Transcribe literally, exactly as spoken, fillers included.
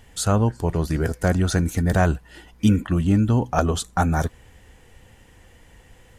usado por los libertarios en general, incluyendo a los anarcosindicalistas.